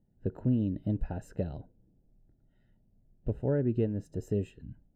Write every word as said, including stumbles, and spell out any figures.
the Queen in Pascal. Before I begin this decision,